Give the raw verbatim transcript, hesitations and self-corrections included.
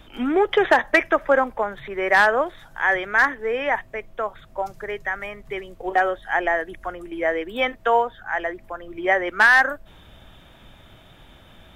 Muchos aspectos fueron considerados, además de aspectos concretamente vinculados a la disponibilidad de vientos, a la disponibilidad de mar,